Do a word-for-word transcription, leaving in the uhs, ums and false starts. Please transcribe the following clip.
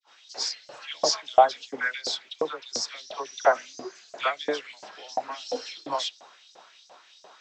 Obrigado, mereço toda a atenção e todo o carinho da mesma forma, nosso